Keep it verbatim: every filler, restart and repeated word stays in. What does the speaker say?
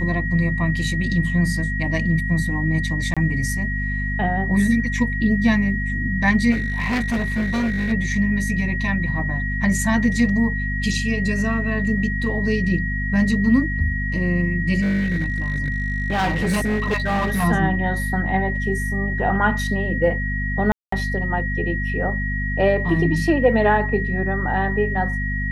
olarak bunu yapan kişi bir influencer ya da influencer olmaya çalışan birisi. O Evet. yüzden de çok ilgi yani bence her tarafından böyle düşünülmesi gereken bir haber. Hani sadece bu kişiye ceza verdin bitti olayı değil. Bence bunun e, derinine inmek lazım. Ya Yani özellikle kesinlikle doğru araştırmak lazım. söylüyorsun. Evet, kesinlikle amaç neydi? Onu araştırmak gerekiyor. Ee, peki bir Aynen. şey de merak ediyorum. Ee, biraz